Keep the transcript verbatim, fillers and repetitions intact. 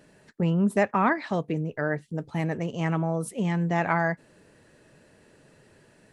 wings that are helping the earth and the planet, the animals, and that are